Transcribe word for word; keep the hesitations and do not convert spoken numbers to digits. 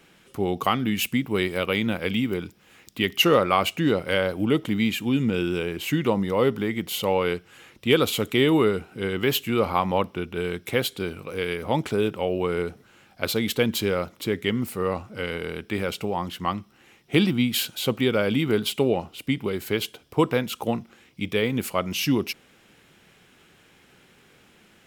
på Granlys Speedway Arena alligevel. Direktør Lars Dyr er ulykkeligvis ude med sygdom i øjeblikket, så de ellers så gæve vestjyder har måttet kaste håndklædet og altså ikke i stand til at, til at gennemføre det her store arrangement. Heldigvis så bliver der alligevel stor Speedway-fest på dansk grund i dagene fra den syvogtyvende